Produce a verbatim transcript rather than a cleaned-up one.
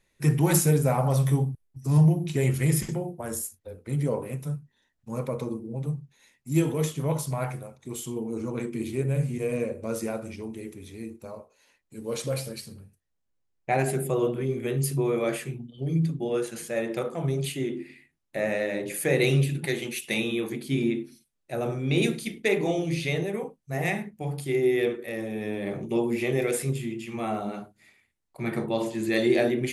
Tem duas séries da Amazon que eu amo, que é Invincible, mas é bem violenta, não é para todo mundo. E eu gosto de Vox Machina, porque eu sou, eu jogo R P G, né? E é baseado em jogo de R P G e tal. Eu gosto bastante também. Cara, você falou do Invincible, eu acho muito boa essa série, totalmente é, diferente do que a gente tem. Eu vi que ela meio que pegou um gênero, né? Porque é um novo gênero, assim, de, de uma. Como é que eu posso dizer? Ali, ali